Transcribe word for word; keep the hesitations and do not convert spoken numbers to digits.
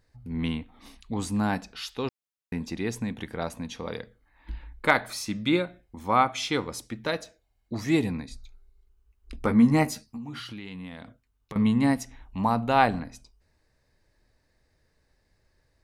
Узнать, что же за интересный и прекрасный человек. Как в себе вообще воспитать уверенность, поменять мышление, поменять модальность.